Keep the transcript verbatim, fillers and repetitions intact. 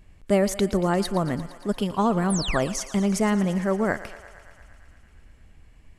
There stood the wise woman, looking all around the place and examining her work.